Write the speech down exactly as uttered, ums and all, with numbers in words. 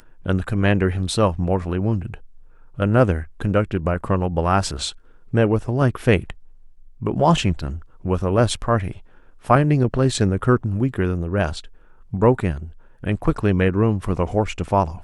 and the commander himself mortally wounded. Another, conducted by Colonel Bellasis, met with a like fate. But Washington, with a less party, finding a place in the curtain weaker than the rest, broke in and quickly made room for the horse to follow.